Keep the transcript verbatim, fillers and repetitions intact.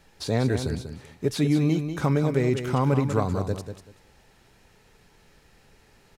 Sanderson. It's a unique coming-of-age comedy drama that